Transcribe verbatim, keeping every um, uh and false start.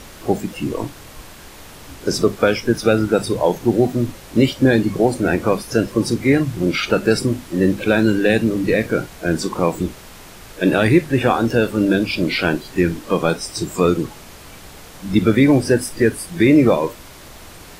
profitieren. Es wird beispielsweise dazu aufgerufen, nicht mehr in die großen Einkaufszentren zu gehen und stattdessen in den kleinen Läden um die Ecke einzukaufen. Ein erheblicher Anteil von Menschen scheint dem bereits zu folgen. Die Bewegung setzt jetzt weniger auf